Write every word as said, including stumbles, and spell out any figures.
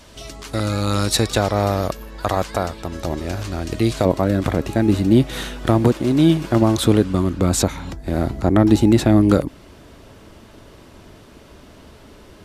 uh, secara rata teman-teman ya. Nah jadi kalau kalian perhatikan di sini rambutnya ini emang sulit banget basah ya, karena di sini saya nggak